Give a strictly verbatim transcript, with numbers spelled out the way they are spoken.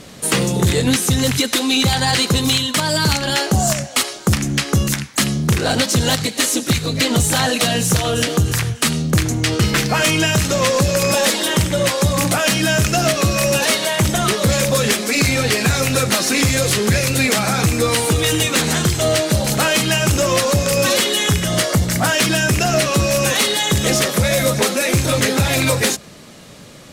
En un silencio tu mirada dice mil palabras. La noche en la que te suplico que no salga el sol. Bailando, bailando, bailando, bailando. Tu cuerpo y el mío llenando el vacío, subiendo y bajando, subiendo y bajando. Bailando, bailando, bailando, bailando. Ese fuego por dentro me da enloquecido.